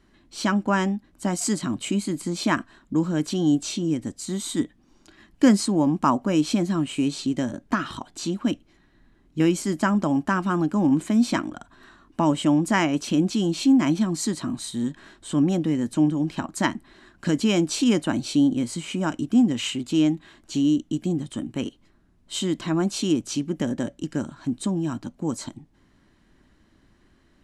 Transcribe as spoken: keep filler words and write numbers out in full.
相关在市场趋势之下如何经营企业的知识，更是我们宝贵线上学习的大好机会。有一次张董大方的跟我们分享了宝雄在前进新南向市场时所面对的种种挑战，可见企业转型也是需要一定的时间及一定的准备，是台湾企业急不得的一个很重要的过程。